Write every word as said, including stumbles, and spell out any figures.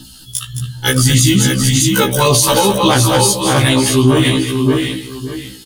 exigim que qualsevol plaça es va introduir